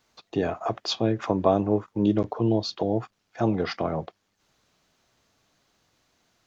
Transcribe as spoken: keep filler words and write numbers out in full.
Der Abzweig vom Bahnhof Niedercunnersdorf ferngesteuert.